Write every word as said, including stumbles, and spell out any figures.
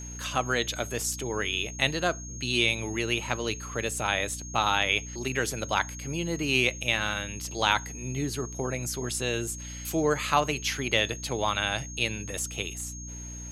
coverage of this story ended up being really heavily criticized by leaders in the Black community and Black news reporting sources for how they treated Tawana in this case.